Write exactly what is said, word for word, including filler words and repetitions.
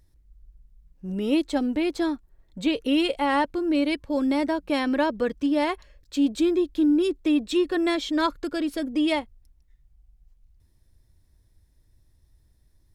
में चंभे च आं जे एह् ऐप मेरे फोनै दा कैमरा बरतियै चीजें दी किन्नी तेजी कन्नै शनाखत करी सकदी ऐ।